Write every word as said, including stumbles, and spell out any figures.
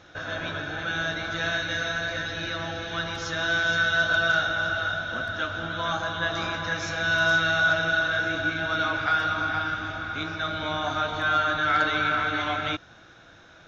منهما رجالا كثيرا ونساء واتقوا الله الذي تساءلون به والأرحام إن الله كان عليكم رقيبا.